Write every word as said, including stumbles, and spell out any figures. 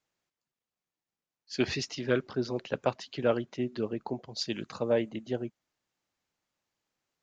Ce festival présente la particularité de récompenser le travail des directeurs.